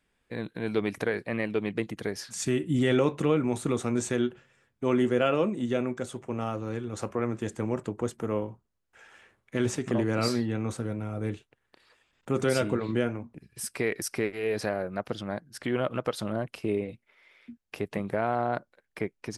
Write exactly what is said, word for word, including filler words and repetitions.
en, en el dos mil tres, en el dos mil veintitrés. Sí, y el otro, el monstruo de los Andes, él lo liberaron y ya nunca supo nada de él. O sea, probablemente ya esté muerto, pues, pero él es el que No, liberaron y pues ya no sabía nada de él. Pero también era sí, colombiano. es que, es que, o sea, una persona, es que una, una persona que, que tenga, que, que